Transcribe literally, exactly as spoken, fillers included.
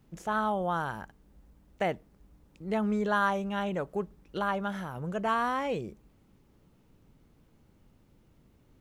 เศร้าอ่ะแต่ยังมีไลน์ไงเดี๋ยวกูไลน์มาหามึงก็ได้